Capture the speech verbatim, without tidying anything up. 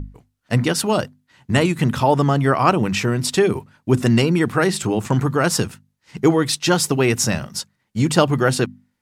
And guess what? Now you can call them on your auto insurance too with the Name Your Price tool from Progressive. It works just the way it sounds. You tell Progressive